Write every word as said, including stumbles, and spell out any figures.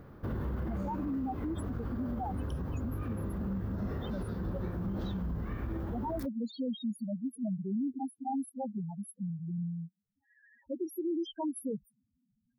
Давай возвращающимся родителям время и пространство для восстановления. Это всего лишь концепция.